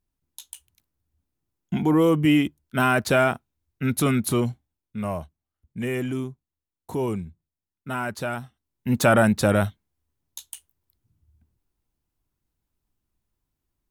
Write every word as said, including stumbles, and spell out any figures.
Mkpụrụ obi na-acha ntụ ntụ nọ n'elu cone na-acha nchara nchara.